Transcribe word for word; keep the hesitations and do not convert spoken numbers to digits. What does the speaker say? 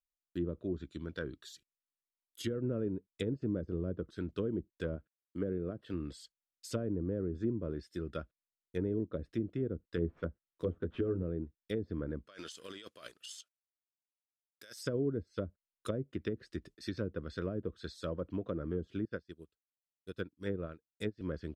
kuusikymmentäyksi. Journalin ensimmäisen laitoksen toimittaja Mary Lutyens sai ne Mary Zimbalistilta ja ne julkaistiin tiedotteissa, koska Journalin ensimmäinen painos oli jo painossa. Tässä uudessa kaikki tekstit sisältävässä laitoksessa ovat mukana myös lisäsivut, joten meillä on ensimmäisen